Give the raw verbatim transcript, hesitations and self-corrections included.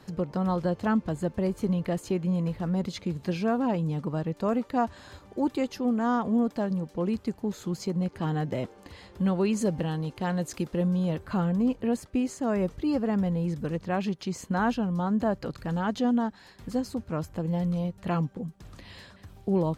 Izbor Donalda Trumpa za predsjednika Sjedinjenih Američkih Država i njegova retorika utječu na unutarnju politiku susjedne Kanade. Novoizabrani kanadski premijer Carney raspisao je prijevremene izbore tražeći snažan mandat od Kanađana za suprotstavljanje Trumpu. U